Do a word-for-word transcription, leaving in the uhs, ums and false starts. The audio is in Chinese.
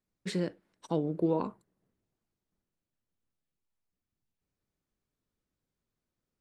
就是好无辜哦。